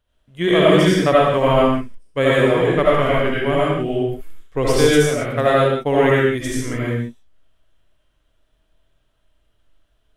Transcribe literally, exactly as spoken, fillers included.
You are using CapCut by the way, CapCut twenty-one will process and color correct this image.